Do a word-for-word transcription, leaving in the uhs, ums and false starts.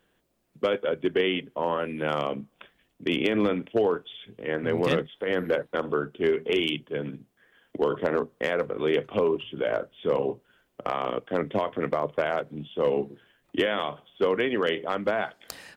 but a debate on um, the inland ports, and they okay. want to expand that number to eight, and we're kind of adamantly opposed to that. So uh, kind of talking about that, and so, yeah, so at any rate, I'm back.